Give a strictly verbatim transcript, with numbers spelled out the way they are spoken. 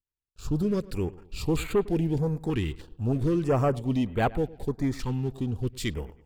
শুধুমাত্র শস্য পরিবহন করে মুঘল জাহাজগুলি ব্যাপক ক্ষতির সম্মুখীন হচ্ছিল।